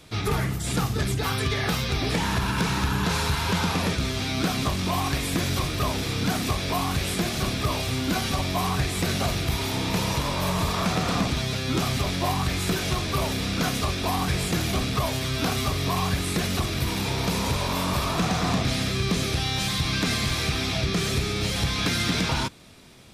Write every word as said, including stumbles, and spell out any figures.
Something's got to give now. Let the bodies hit the floor. Let the bodies hit the floor. Let the bodies hit the floor. Let the bodies hit the floor. Let the bodies hit the floor. Let the bodies hit the floor.